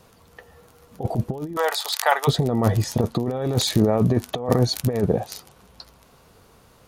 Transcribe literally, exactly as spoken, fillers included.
Ocupó diversos cargos en la magistratura de la ciudad de Torres Vedras.